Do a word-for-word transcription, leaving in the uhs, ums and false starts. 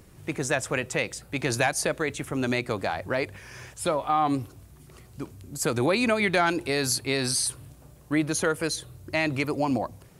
because that's what it takes, because that separates you from the Mako guy, right? So, um, th so the way you know you're done is, is read the surface and give it one more.